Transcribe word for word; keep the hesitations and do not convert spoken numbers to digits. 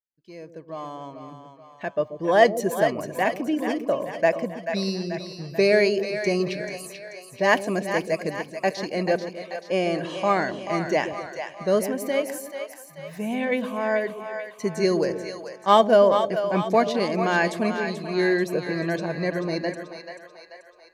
give the wrong type of blood to someone, that could be lethal. That could be very dangerous. That's a mistake that could actually end up in harm and death. Those mistakes, very hard to deal with. Although, if I'm fortunate in my twenty-three years of being a nurse, I've never made that